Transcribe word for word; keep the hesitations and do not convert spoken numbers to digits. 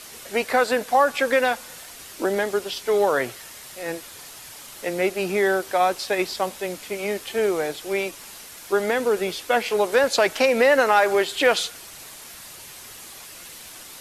Because in part you're going to remember the story. And, and maybe hear God say something to you too as we remember these special events. I came in and I was just